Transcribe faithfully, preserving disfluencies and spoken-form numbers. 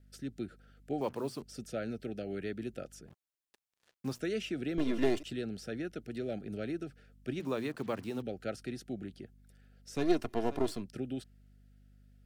слепых по вопросам социально-трудовой реабилитации. В настоящее время являюсь членом Совета по делам инвалидов при главе Кабардино-Балкарской республики, Совета по вопросам трудоустройства